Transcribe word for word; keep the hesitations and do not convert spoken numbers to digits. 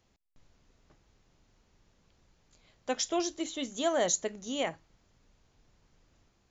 так что же ты все сделаешь то где